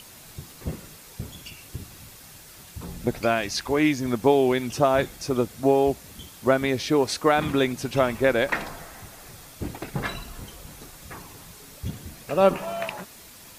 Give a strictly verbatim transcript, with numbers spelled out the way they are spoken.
Look at that, he's squeezing the ball in tight to the wall. Remy Ashour scrambling to try and get it. Hello.